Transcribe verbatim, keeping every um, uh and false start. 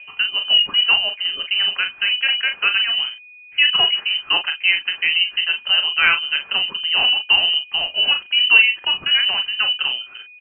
这个和不小别人两个最简单的用也到底老看电视剧里这个这样这样的动物要动动我们对方这种这种狗